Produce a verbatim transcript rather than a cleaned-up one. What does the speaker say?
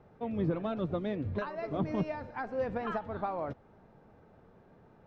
Son mis hermanos también. Alex Vamos. Díaz, a su defensa, por favor.